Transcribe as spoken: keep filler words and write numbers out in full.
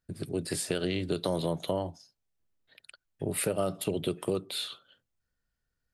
ou des séries de temps en temps, ou faire un tour de côte.